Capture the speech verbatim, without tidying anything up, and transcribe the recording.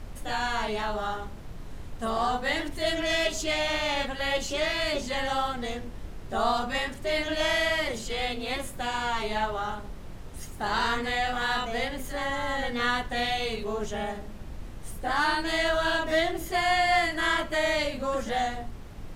stajała. To bym w tym lesie, w lesie zielonym, to bym w tym lesie nie stajała. Stanęłabym se na tej górze, stanęłabym se na tej górze.